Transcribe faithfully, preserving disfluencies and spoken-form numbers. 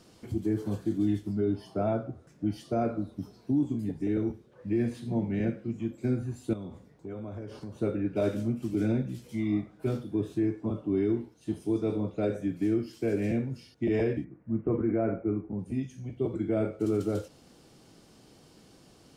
Devo contribuir com o meu Estado, o Estado que tudo me deu nesse momento de transição. É uma responsabilidade muito grande que tanto você quanto eu, se for da vontade de Deus, teremos, que é. Muito obrigado pelo convite, muito obrigado pelas